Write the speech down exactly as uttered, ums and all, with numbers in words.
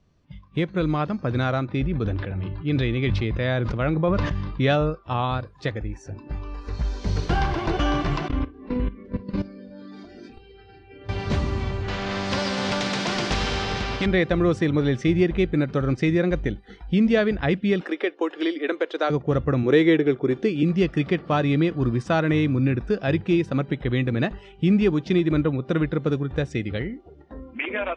April மாதம் பதினாறாம் தேதி புதன்கிழமை. இன்றைய நிகழ்ச்சியை தயாரித்து வழங்குபவர் எல் ஆர் ஜெகதீசன். இன்றைய தமிழோசையில் முதலில் செய்தியறிக்கை, பின்னர் தொடரும் செய்தியரங்கத்தில் இந்தியாவின் ஐபிஎல் கிரிக்கெட் போட்டிகளில் இடம்பெற்றதாக கூறப்படும் முறைகேடுகள் குறித்து இந்திய கிரிக்கெட் வாரியமே ஒரு விசாரணையை முன்னெடுத்து அறிக்கையை சமர்ப்பிக்க வேண்டும் என இந்திய உச்சநீதிமன்றம் உத்தரவிட்டிருப்பது குறித்த செய்திகள். பீகார்